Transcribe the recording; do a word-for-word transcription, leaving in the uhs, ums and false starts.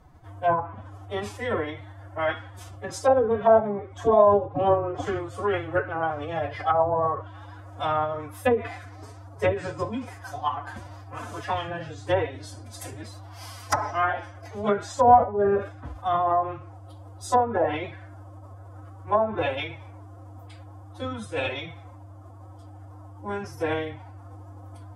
Now, in theory, right, instead of it having twelve, one, two, three written around the edge, our um, fake days of the week clock, which only measures days in this case, right, would start with um, Sunday, Monday, Tuesday, Wednesday,